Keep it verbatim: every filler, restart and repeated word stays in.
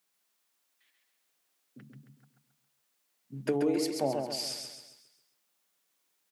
Dois pontos.